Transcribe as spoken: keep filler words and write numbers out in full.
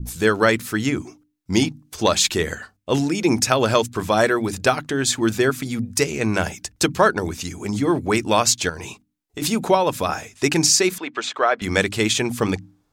They're right for you. Meet PlushCare, a leading telehealth provider with doctors who are there for you day and night to partner with you in your weight loss journey. If you qualify, they can safely prescribe you medication from the